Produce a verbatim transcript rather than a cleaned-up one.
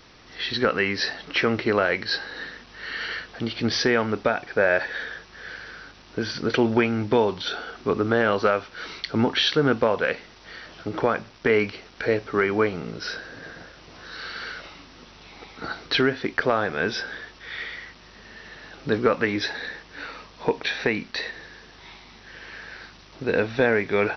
she's got these chunky legs, and you can see on the back there there's little wing buds, but the males have a much slimmer body and quite big papery wings. Terrific climbers. They've got these hooked feet that are very good